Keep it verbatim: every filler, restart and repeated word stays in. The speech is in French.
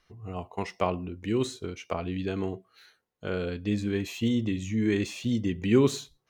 Alors quand je parle de BIOS, heu, je parle évidemment, heu, des E F I, des U E F I, des BIOS.